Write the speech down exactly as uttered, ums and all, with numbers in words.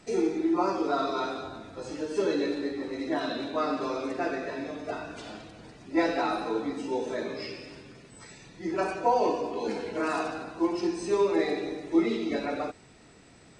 individuato dalla Associazione degli architetti americani quando alla metà degli anni ottanta gli ha dato il suo fellowship. Il rapporto tra concezione politica, tra